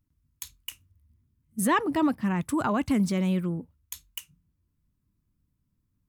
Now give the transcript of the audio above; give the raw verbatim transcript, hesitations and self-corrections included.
Za mu gama karatu a watan Janairu.